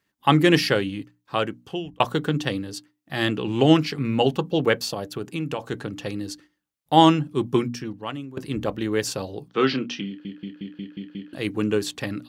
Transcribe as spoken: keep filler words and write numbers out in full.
I'm going to show you how to pull Docker containers and launch multiple websites within Docker containers on Ubuntu running within W S L version two, a Windows ten